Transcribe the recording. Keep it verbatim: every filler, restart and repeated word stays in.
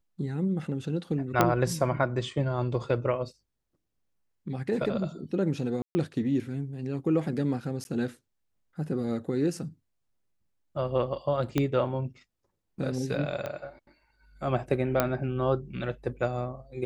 يا عم احنا مش هندخل بكل. احنا لسه ما حدش فينا عنده خبرة اصلا. ما كده ف كده مش قلت لك مش هنبقى مبلغ كبير، فاهم؟ يعني لو كل واحد جمع خمس آلاف هتبقى كويسة. اه اه اكيد اه ممكن. فاهم بس قصدي؟ آه محتاجين بقى ان احنا نقعد نرتب لها